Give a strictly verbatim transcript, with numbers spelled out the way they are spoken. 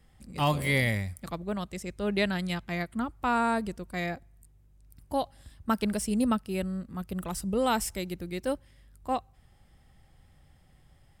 gitu. Oke. Okay. Nyokap gue notice itu, dia nanya kayak kenapa gitu, kayak kok makin kesini makin makin kelas sebelas kayak gitu-gitu, kok